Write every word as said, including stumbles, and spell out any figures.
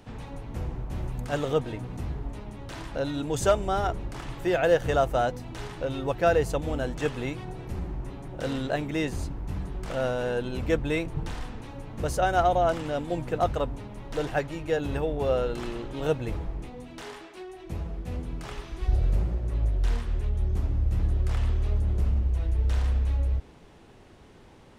الغبلي. المسمى في عليه خلافات، الوكالة يسمونه الجبلي، الانجليز القبلي، بس انا ارى ان ممكن اقرب للحقيقة اللي هو الغبلي.